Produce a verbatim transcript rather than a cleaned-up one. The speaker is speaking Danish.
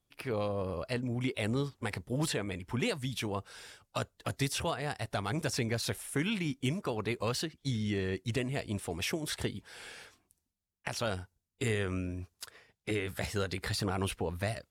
og alt muligt andet, man kan bruge til at manipulere videoer. Og, og det tror jeg, at der er mange, der tænker, selvfølgelig indgår det også i, øh, i den her informationskrig. Altså, øh, øh, hvad hedder det, Christian Randum spurgte, hvad,